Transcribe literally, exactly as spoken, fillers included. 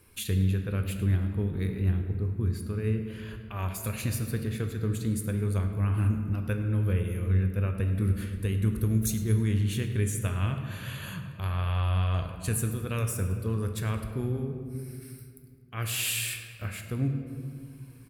čtení, že teda čtu nějakou, nějakou trochu historii a strašně jsem se těšil při tom čtení Starého zákona na, na ten novej, jo, že teda teď jdu, teď jdu k tomu příběhu Ježíše Krista a četl jsem to teda zase od toho začátku až, až k tomu